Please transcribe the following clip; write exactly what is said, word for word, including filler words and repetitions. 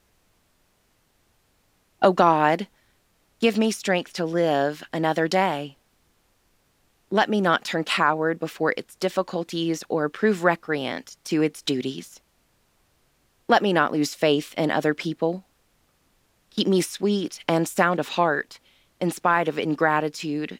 O God, give me strength to live another day. Let me not turn coward before its difficulties or prove recreant to its duties. Let me not lose faith in other people. Keep me sweet and sound of heart in spite of ingratitude,